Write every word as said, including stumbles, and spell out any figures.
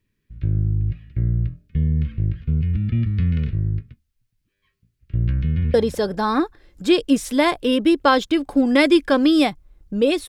करी सकदा आं जे इसलै ए बी पाजटिव खूनै दी कमी ऐ। में